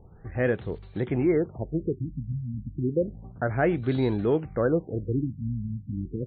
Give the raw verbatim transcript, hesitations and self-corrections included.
हैरत हो, लेकिन ये एक हकीकत है कि तकरीबन अढ़ाई बिलियन लोग टॉयलेट और गंदगी